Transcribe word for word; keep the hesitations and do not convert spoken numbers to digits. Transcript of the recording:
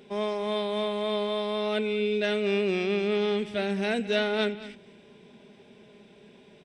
ضالا فهدى